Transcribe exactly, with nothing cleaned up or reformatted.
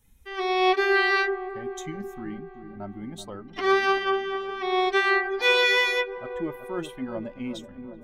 Okay, two, three, and I'm doing a slur. Up to a first finger on the A string.